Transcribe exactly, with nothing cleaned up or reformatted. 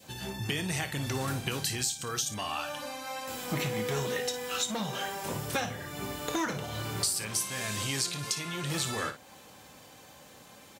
Ben Heckendorn built his first mod. We can rebuild it. Smaller, better, portable. Since then, he has continued his work.